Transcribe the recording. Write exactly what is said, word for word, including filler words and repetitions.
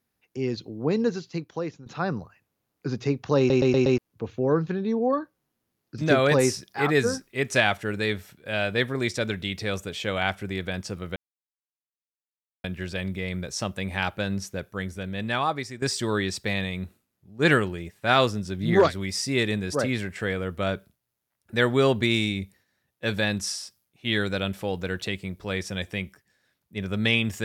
is when does this take place in the timeline? Does it take place before Infinity War? Does it no, take place it's after? it is it's after. They've uh, they've released other details that show after the events of Avengers Endgame that something happens that brings them in. Now, obviously, this story is spanning literally thousands of years. Right. We see it in this right. teaser trailer, but there will be events here that unfold that are taking place, and I think you know the main thing